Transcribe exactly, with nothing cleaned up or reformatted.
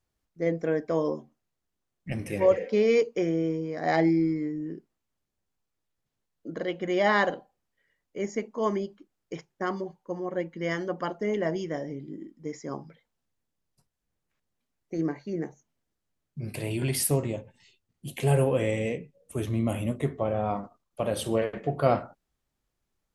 dentro de todo. Entiendo. Porque eh, al recrear ese cómic, estamos como recreando parte de la vida del, de ese hombre. ¿Te imaginas? Increíble historia. Y claro, eh, pues me imagino que para, para su época